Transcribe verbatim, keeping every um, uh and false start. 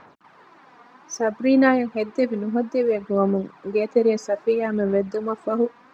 ސަބްރީނާއަށް ހެއްދެވި ނުހައްދެވޭ ގޮވަމުން ގޭތެރެއަށް ޞަފިއްޔާމެން ވެއްދުމަށްފަހު